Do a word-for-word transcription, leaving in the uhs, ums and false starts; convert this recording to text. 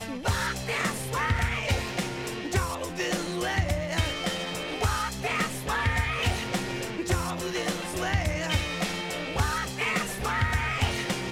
Walk this way, talk this way. Walk this way, talk this way.